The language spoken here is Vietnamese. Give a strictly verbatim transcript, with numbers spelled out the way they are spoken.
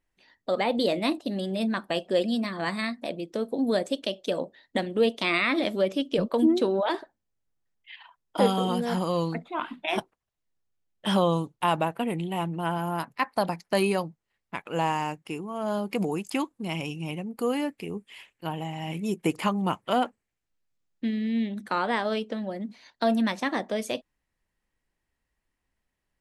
Ở bãi biển ấy thì mình nên mặc váy cưới như nào à ha? Tại vì tôi cũng vừa thích cái kiểu đầm đuôi cá lại vừa thích kiểu công chúa. Tôi cũng Ờ, ờ, có thường chọn hết. th- thường à bà có định làm uh, after party không, hoặc là kiểu ờ, cái buổi trước ngày ngày đám cưới á, kiểu gọi là cái gì tiệc thân mật á. Ừ, có bà ơi, tôi muốn. Ờ nhưng mà chắc là tôi sẽ